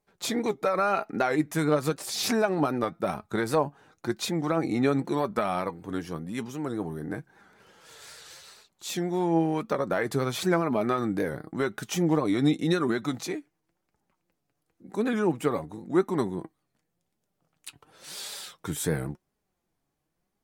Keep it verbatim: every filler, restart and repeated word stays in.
친구 따라 나이트 가서 신랑 만났다. 그래서 그 친구랑 인연 끊었다라고 보내주셨는데 이게 무슨 말인가 모르겠네. 친구 따라 나이트 가서 신랑을 만나는데 왜 그 친구랑 연, 인연을 왜 끊지? 끊을 일은 없잖아. 왜 끊어? 그. 글쎄.